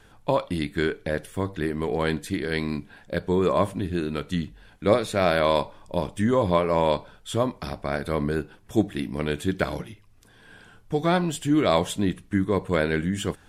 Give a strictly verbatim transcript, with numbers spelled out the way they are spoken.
og ikke at forglemme orienteringen af både offentligheden og de lodsejere og dyreholdere, som arbejder med problemerne til daglig. Programmets tyve afsnit bygger på analyser